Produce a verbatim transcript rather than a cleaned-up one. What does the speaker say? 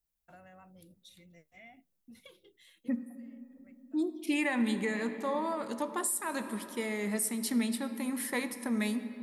paralelamente, né? E você, como é que tá? Mentira, amiga. Eu tô, eu tô passada, porque recentemente eu tenho feito também.